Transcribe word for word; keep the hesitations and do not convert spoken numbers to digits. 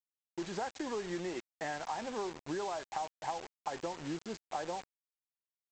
which is actually really unique. And I never realized how, how I don't use this. I don't